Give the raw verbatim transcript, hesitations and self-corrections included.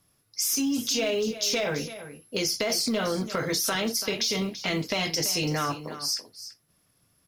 C J Cherryh is best known for her science fiction and fantasy novels.